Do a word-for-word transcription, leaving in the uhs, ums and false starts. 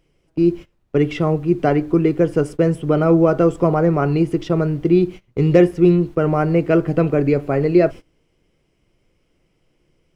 की परीक्षाओं की तारीख को लेकर सस्पेंस बना हुआ था, उसको हमारे माननीय शिक्षा मंत्री इंदर सिंह परमार ने कल खत्म कर दिया फाइनली। अब